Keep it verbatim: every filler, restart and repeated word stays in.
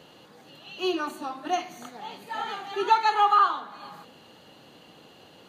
Y los hombres. ¿Y yo qué he robado?